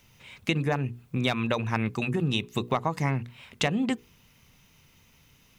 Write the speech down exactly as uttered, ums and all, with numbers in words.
Kinh doanh nhằm đồng hành cùng doanh nghiệp vượt qua khó khăn, tránh đứt